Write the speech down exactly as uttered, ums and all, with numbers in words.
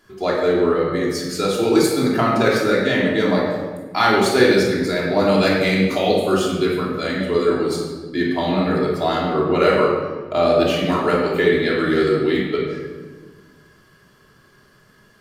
like they were uh, being successful, at least in the context of that game. Again, like Iowa State as an example, I know that game called for some different things, whether it was the opponent or the climate or whatever, uh, that you weren't replicating every other week. But